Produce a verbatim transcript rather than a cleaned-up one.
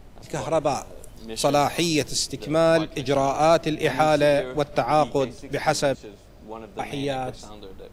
كهرباء صلاحية استكمال إجراءات الإحالة والتعاقد بحسب أحيات